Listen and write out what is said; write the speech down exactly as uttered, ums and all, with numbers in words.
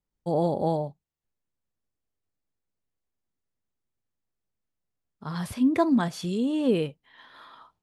어어어. 아 생강 맛이?